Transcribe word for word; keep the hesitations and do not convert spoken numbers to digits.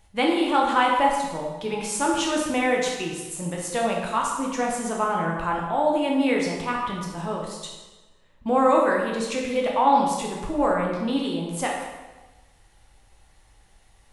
Then he held high festival, giving sumptuous marriage feasts and bestowing costly dresses of honor upon all the emirs and captains of the host. Moreover, he distributed alms to the poor and needy and set